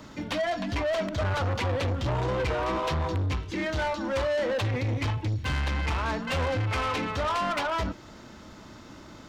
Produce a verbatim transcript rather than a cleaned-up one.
Get your loving, hold on till I'm ready. I know I'm gonna